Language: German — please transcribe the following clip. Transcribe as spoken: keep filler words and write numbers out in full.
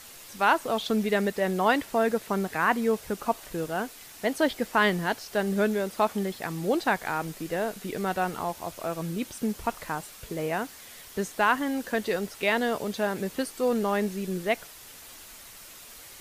Das war's auch schon wieder mit der neuen Folge von Radio für Kopfhörer. Wenn es euch gefallen hat, dann hören wir uns hoffentlich am Montagabend wieder, wie immer dann auch auf eurem liebsten Podcast-Player. Bis dahin könnt ihr uns gerne unter Mephisto neun sieben sechs